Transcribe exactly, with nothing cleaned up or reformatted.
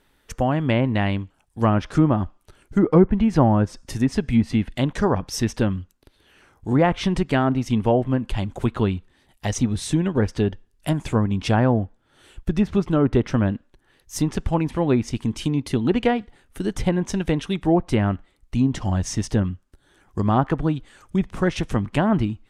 by a man named Raj Kumar, who opened his eyes to this abusive and corrupt system. Reaction to Gandhi's involvement came quickly, as he was soon arrested and thrown in jail. But this was no detriment, since upon his release he continued to litigate for the tenants and eventually brought down the entire system. Remarkably, with pressure from Gandhi,